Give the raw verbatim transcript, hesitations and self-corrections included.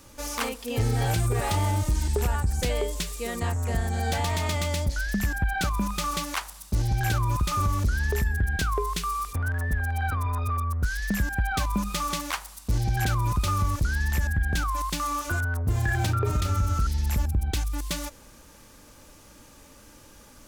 Shaking the grass, clock says you're not gonna last.